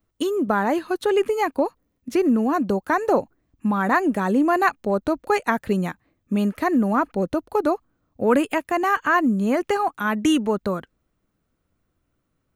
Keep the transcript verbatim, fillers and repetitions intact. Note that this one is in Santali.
ᱤᱧ ᱵᱟᱰᱟᱭ ᱦᱚᱪᱚ ᱞᱤᱫᱤᱧᱟᱠᱚ ᱡᱮ ᱱᱚᱶᱟ ᱫᱳᱠᱟᱱ ᱫᱚ ᱢᱟᱲᱟᱝ ᱜᱟᱹᱞᱤᱢᱟᱱᱟᱜ ᱯᱚᱛᱚᱵ ᱠᱚᱭ ᱟᱹᱠᱷᱨᱤᱧᱟ, ᱢᱮᱱᱠᱷᱟᱱ ᱱᱚᱶᱟ ᱯᱚᱛᱚᱵ ᱠᱚᱫᱚ ᱚᱲᱮᱡ ᱟᱠᱟᱱᱟ ᱟᱨ ᱧᱮᱞ ᱛᱮᱦᱚᱸ ᱟᱹᱰᱤ ᱵᱚᱛᱚᱨ ᱾